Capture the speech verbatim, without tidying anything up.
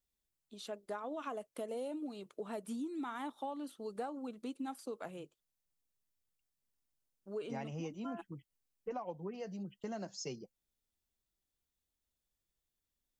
يشجعوه على الكلام ويبقوا هاديين معاه خالص، وجو البيت نفسه يبقى هادي. وان يعني هي دي مش مشكله عضويه، دي مشكله نفسيه.